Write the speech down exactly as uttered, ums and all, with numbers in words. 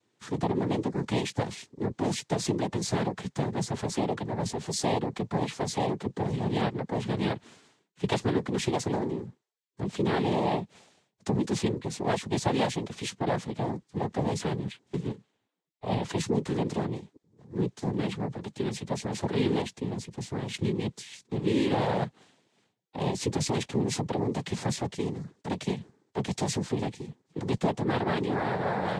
futuramente conquistas, depois está sempre a pensar o que vas a fazer, o que não vas a fazer, o que podes fazer, o que podes ganhar, não podes ganhar. Ficas maluco, não chegas a nada nenhum. No final é tudo muito simples. Eu acho que essa viagem que fiz para a África durante dois anos é, fez muito dentro de mim. Muito mesmo, porque tinha situações horríveis, tinha situações limites de vida, é, situações que uno se pergunta o que faço aqui, para quê? Porque estou a sofrer aqui, porque estou a tomar banho